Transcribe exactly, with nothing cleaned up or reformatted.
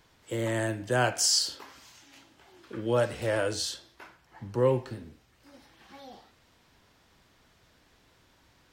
And that's what has broken.